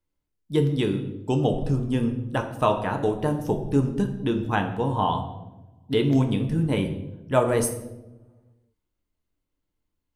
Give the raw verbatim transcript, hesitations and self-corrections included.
Danh dự của một thương nhân đặt vào cả bộ trang phục tươm tất đường hoàng của họ. Để mua những thứ này, Lawrence